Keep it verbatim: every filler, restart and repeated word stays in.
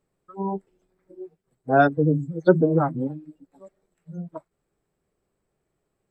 À, tôi rất đơn giản.